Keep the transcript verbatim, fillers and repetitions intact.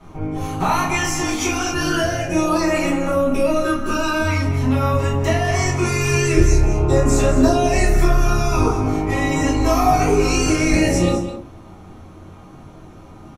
I guess I kinda like the way you know the pain, now the day bleeds into nightfall, and you're not here.